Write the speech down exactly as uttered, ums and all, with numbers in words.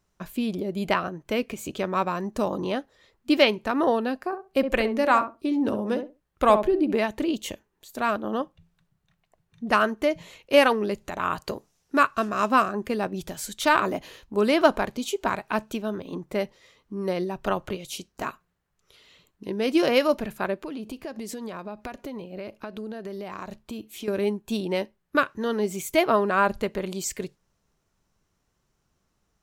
figlia di Dante, che si chiamava Antonia, diventa monaca e, e prenderà il nome proprio di Beatrice. Strano, no? Dante era un letterato, ma amava anche la vita sociale, voleva partecipare attivamente nella propria città. Nel Medioevo per fare politica bisognava appartenere ad una delle arti fiorentine, ma non esisteva un'arte per gli scrittori.